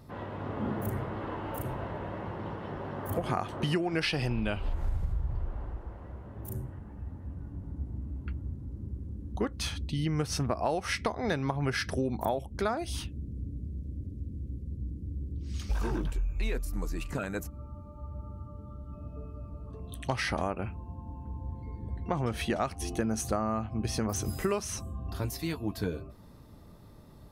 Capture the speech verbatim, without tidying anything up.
Oha, bionische Hände. Gut, die müssen wir aufstocken, dann machen wir Strom auch gleich. Gut, jetzt muss ich keine... Ach, schade. Machen wir vierhundertachtzig, denn ist da ein bisschen was im Plus. Transferroute.